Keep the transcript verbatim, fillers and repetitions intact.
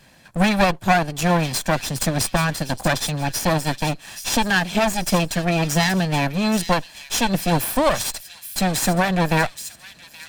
reread part of the jury instructions to respond to the question, which says that they should not hesitate to re-examine their views, but shouldn't feel forced to surrender their